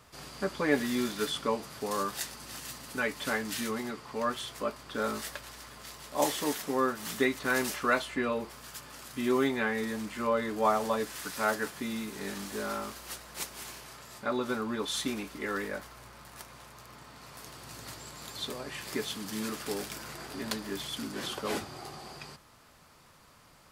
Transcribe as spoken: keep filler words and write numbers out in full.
I plan to use the scope for nighttime viewing, of course, but uh, also for daytime terrestrial viewing. I enjoy wildlife photography, and uh, I live in a real scenic area, so I should get some beautiful images through the scope.